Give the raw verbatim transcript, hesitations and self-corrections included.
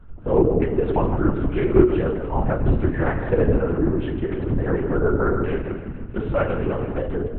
So if this one proves to be a good chip, I'll have Mister Jack set it in a really secure area where they're very, especially on the